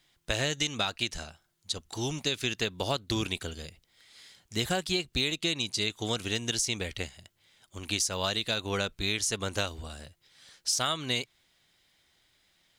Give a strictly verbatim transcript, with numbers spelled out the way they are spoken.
پہلے دن باقی تھا جب گھومتے پھرتے بہت دور نکل گئے۔ دیکھا کہ ایک پیڑ کے نیچے کنور وریندر سنگھ بیٹھے ہیں۔ ان کی سواری کا گھوڑا پیڑ سے بندھا ہوا ہے۔ سامنے